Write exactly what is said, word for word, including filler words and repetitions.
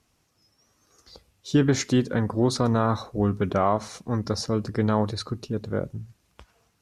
Hier besteht ein großer Nachholbedarf, und das sollte genau diskutiert werden.